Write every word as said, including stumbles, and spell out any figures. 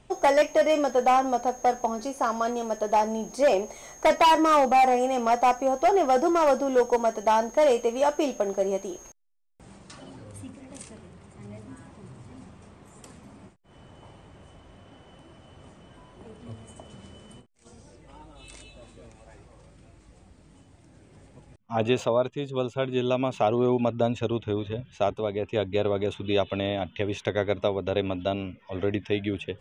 કલેક્ટરે મતદાન મથક પર પહોંચી સામાન્ય મતદાનની જેમ કતારમાં ઉભા રહીને મત આપ્યો હતો અને વધુમાં વધુ લોકો મતદાન કરે તેવી અપીલ પણ કરી હતી। આજે સવારથી જ વલસાડ જિલ્લામાં સારું એવું મતદાન શરૂ થયું છે। સાત વાગ્યાથી અગિયાર વાગ્યા સુધી આપણે અઠ્યાવીસ ટકા કરતાં વધારે મતદાન ઓલરેડી થઈ ગયું છે।